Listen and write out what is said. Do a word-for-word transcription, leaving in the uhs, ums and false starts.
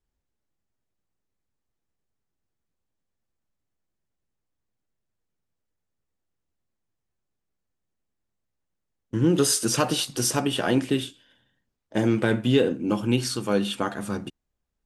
Mhm, das, das hatte ich, das habe ich eigentlich ähm, bei Bier noch nicht so, weil ich mag einfach